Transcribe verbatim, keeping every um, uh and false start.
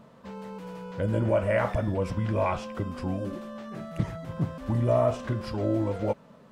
And then what happened was we lost control. We lost control of what